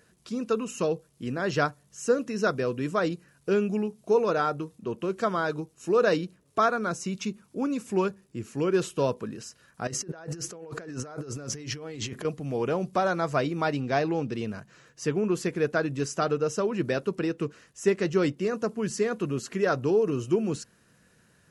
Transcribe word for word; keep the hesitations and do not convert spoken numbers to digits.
Quinta do Sol, Inajá, Santa Isabel do Ivaí, Ângulo, Colorado, doutor Camargo, Floraí, Paranacite, Uniflor e Florestópolis. As cidades estão localizadas nas regiões de Campo Mourão, Paranavaí, Maringá e Londrina. Segundo o secretário de Estado da Saúde, Beto Preto, cerca de oitenta por cento dos criadouros do mosquito